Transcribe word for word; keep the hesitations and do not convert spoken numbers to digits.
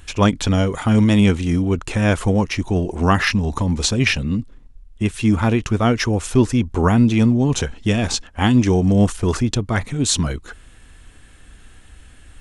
I'd like to know how many of you would care for what you call rational conversation if you had it without your filthy brandy and water, yes, and your more filthy tobacco smoke.